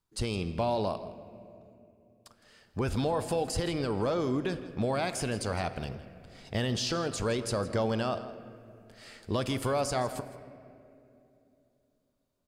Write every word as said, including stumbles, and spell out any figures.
Team, ball up. With more folks hitting the road, more accidents are happening, and insurance rates are going up. Lucky for us, our